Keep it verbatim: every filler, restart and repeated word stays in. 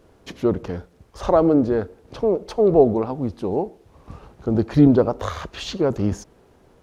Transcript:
보십시오. 이렇게 사람은 이제 청, 청복을 하고 있죠. 그런데 그림자가 다 표시가 돼 있어요.